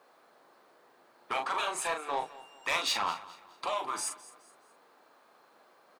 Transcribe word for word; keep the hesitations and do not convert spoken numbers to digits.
ろくばん線の電車は東武